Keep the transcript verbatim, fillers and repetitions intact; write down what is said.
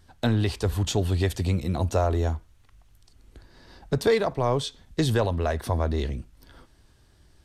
Een lichte voedselvergiftiging in Antalya. Het tweede applaus is wel een blijk van waardering.